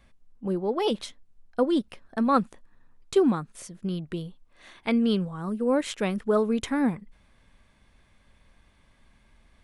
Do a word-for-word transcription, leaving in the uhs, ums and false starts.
We will wait. A week, a month, two months if need be, and meanwhile your strength will return.